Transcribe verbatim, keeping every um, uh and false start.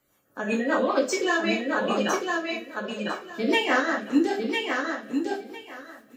அது இல்லைன்னா ஓ வச்சுக்கலாமே வச்சுக்கலாமே அப்படின்னா என்னையா இந்த என்னையா இந்த